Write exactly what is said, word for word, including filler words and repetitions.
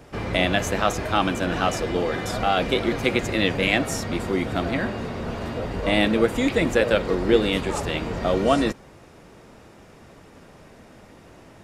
And that's the House of Commons and the House of Lords. Uh, get your tickets in advance before you come here. And there were a few things I thought were really interesting. Uh, one is